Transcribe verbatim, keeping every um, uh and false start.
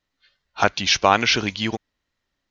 Hat die spanische Regierung